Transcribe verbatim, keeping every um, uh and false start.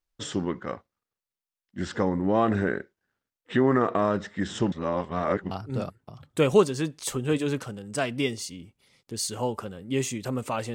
सुबह का, जिसका उन्वान है क्यों ना आज की सुबह啊，对啊，对，或者是纯粹就是可能在练习的时候，可能也许他们发现